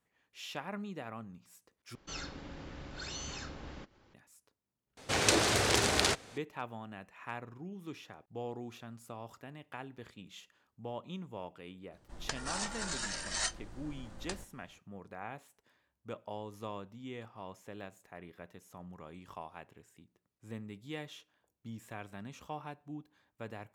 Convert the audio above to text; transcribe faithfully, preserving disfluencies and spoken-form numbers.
شرمی در آن نیست. بتواند هر روز و شب با روشن ساختن قلب خیش با این واقعیت چنان زندگی کند که گویی جسمش مرده است، به آزادی حاصل از طریقت سامورایی خواهد رسید. زندگیش بی سرزنش خواهد بود و در